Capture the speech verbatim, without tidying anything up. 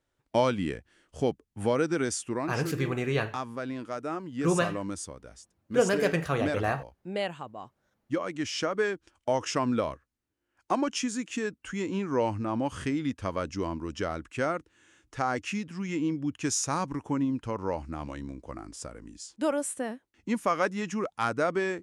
عالیه. خب وارد رستوران อ่านหนังสือพิมพ์วันนี้หรือยัง اولین قدم یه سلام ساده است เรื่องนั้นกลายเป็นข่าวใหญ่ไปแล้ว مرحبا یا اگه شب آکشاملار. اما چیزی که توی این راهنما خیلی توجهم رو جلب کرد تأکید روی این بود که صبر کنیم تا راهنماییمون کنن سر میز. درسته. این فقط یه جور ادب